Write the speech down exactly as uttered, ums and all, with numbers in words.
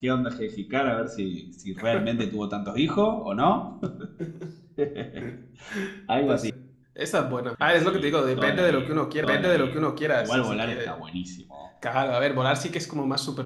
qué onda Jejicar, a ver si, si realmente tuvo tantos hijos o no. Algo así. Esa es buena. Ah, es lo que te digo, depende de lo que uno quiera. Depende de lo que uno quiera. Igual si volar quiere. Está buenísimo. Claro, a ver, volar sí que es como más super